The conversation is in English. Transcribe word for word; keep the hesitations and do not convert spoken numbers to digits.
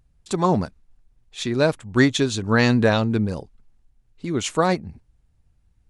just a moment. She left Breeches and ran down to Milt. He was frightened.